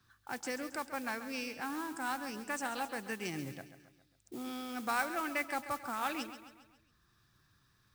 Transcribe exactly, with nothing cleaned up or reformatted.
ఆ చెరువు కప్ప నవ్వి, కాదు, ఇంకా చాలా పెద్దది అందిట. బావిలో ఉండే కప్ప కాళి